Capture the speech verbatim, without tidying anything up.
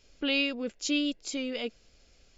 blue with G two